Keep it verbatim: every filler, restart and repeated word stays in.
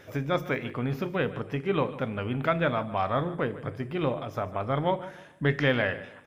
जास्तीत जास्त एकोणीस रुपये प्रति किलो तर नवीन कांद्याला बारा रुपये प्रति किलो असा बाजारभाव भेटलेला आहे।